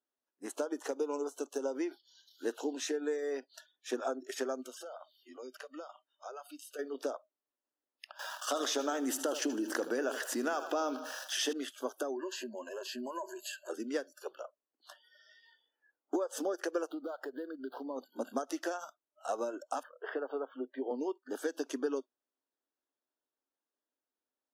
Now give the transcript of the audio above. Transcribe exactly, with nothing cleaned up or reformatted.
ניסתה להתקבל לאוניברסיטת תל אביב לתחום של, של, של הנדסה, היא לא התקבלה, על אף הצטיינותה. אחר שנה היא ניסתה שוב להתקבל, אך ציינה הפעם ששם משפחתה הוא לא שמעון אלא שמעונוביץ', אז היא מיד התקבלה. הוא עצמו התקבל לתעודה אקדמית בתחום מתמטיקה, אבל החל לעשות אפילו טירונות, לפתע קיבל עוד